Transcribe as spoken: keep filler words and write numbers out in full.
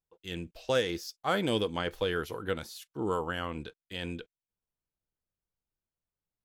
in place, I know that my players are going to screw around and